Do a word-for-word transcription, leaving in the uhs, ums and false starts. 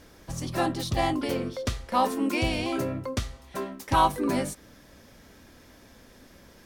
Ich könnte ständig kaufen gehen. Kaufen ist